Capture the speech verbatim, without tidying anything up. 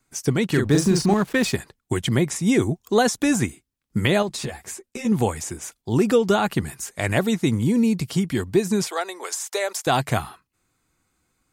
is to make your, your business, business more efficient, which makes you less busy. Mail checks, invoices, legal documents, and everything you need to keep your business running with Stamps dot com.